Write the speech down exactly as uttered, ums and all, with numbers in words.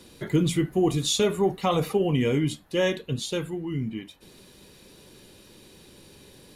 Americans reported several Californios dead and several wounded.